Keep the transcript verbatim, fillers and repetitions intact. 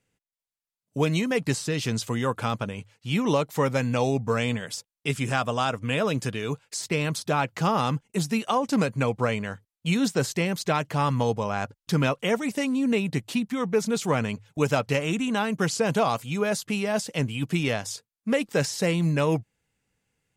When you make decisions for your company, you look for the no-brainers. If you have a lot of mailing to do, Stamps dot com is the ultimate no-brainer. Use the Stamps dot com mobile app to mail everything you need to keep your business running with up to eighty-nine percent off U S P S and U P S. Make the same no